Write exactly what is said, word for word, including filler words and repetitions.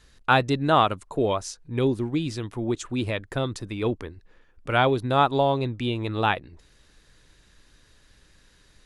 I did not, of course, know the reason for which we had come to the open, but I was not long in being enlightened.